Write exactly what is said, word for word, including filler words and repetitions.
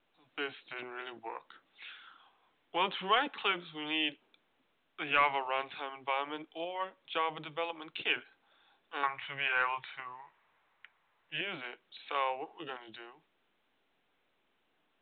this didn't really work. Well, to write clips, we need the Java runtime environment or Java development kit um, to be able to use it. So what we're going to do